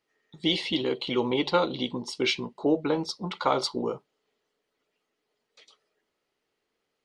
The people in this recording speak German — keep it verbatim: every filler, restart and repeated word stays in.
Wie viele Kilometer liegen zwischen Koblenz und Karlsruhe?